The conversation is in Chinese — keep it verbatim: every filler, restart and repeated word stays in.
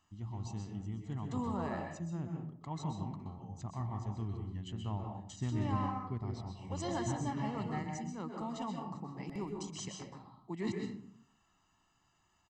一号线已经非常普及，对。现在高校门口像二号线都已经延伸到牵连的对啊，各大校区了。我在想现在还有南京的高校门口没有地铁的吗？我觉得